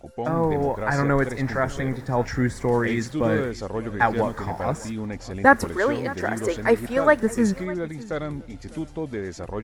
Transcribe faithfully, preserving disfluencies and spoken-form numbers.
Oh, I don't know, it's interesting to tell true stories, but at what cost? That's really interesting. I feel like this is